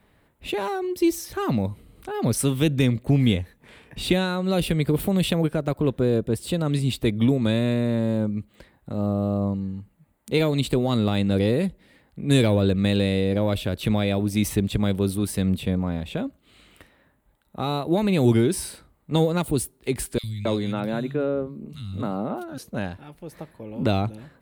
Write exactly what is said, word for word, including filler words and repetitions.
Și am zis, ha mă, hai mă, să vedem cum e. Și am luat și eu microfonul și am urcat acolo pe, pe scenă, am zis niște glume, uh, erau niște one-linere, nu erau ale mele, erau așa, ce mai auzisem, ce mai văzusem, ce mai așa. Uh, oamenii au râs, nu, n-a fost extraordinar, adică, na, asta e. A fost acolo. Da. da.